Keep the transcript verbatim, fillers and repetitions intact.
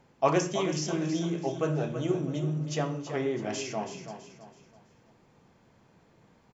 Augustine recently opened a new Min Chiang Kueh restaurant.